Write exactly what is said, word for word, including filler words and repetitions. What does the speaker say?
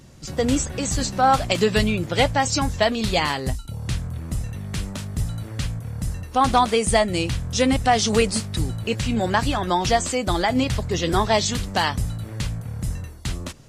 Le tennis et ce sport est devenu une vraie passion familiale. Pendant des années, je n'ai pas joué du tout, et puis mon mari en mange assez dans l'année pour que je n'en rajoute pas.